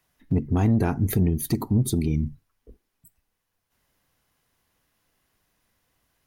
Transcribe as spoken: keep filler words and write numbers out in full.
mit meinen Daten vernünftig umzugehen.